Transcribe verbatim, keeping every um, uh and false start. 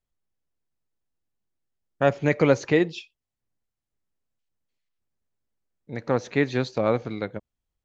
عارف نيكولاس كيج؟ نيكولاس كيج يا اسطى، عارف اللي كان